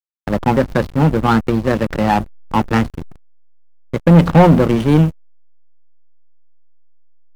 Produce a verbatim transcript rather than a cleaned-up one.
à la conversation devant un paysage agréable en plein sud. Les fenêtres rondes d'origine